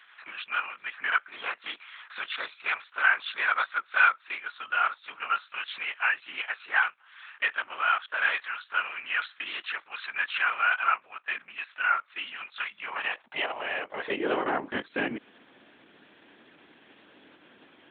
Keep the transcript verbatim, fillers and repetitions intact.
международных мероприятий с участием стран-членов Ассоциации государств Юго-Восточной Азии АСЕАН. Это была вторая трехсторонняя встреча после начала работы администрации Юн Сок-Йоля. Первая проходила в рамках саммита